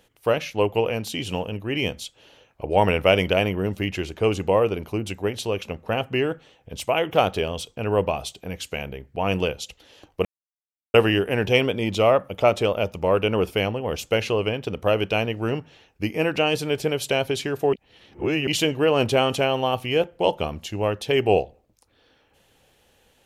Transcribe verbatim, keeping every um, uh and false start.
fresh, local, and seasonal ingredients. A warm and inviting dining room features a cozy bar that includes a great selection of craft beer, inspired cocktails, and a robust and expanding wine list. Whatever your entertainment needs are, a cocktail at the bar, dinner with family, or a special event in the private dining room, the energized and attentive staff is here for you. We're Easton Grill in downtown Lafayette. Welcome to our table.